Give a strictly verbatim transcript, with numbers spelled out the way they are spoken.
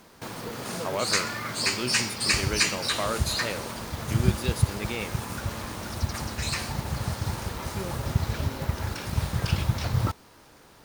However, allusions to the original Bard's Tale do exist in the game.